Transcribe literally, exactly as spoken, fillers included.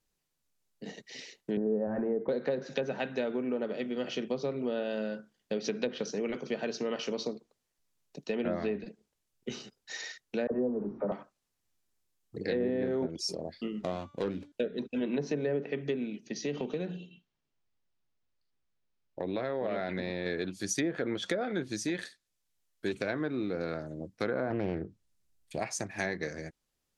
يعني ك- ك- كذا حد اقول له انا بحب محشي البصل، ما ما بيصدقش اصلا، يقول لك في حاجه اسمها محشي بصل؟ انت بتعمله ازاي اه، ده؟ لا جامد الصراحه. جميل إيه و... جدا الصراحة. مم. اه، قول لي. طب انت من الناس اللي هي بتحب الفسيخ وكده، والله هو ولا يعني بتحب؟ الفسيخ، المشكلة ان الفسيخ بيتعمل آه، بطريقة يعني مش احسن حاجة يعني.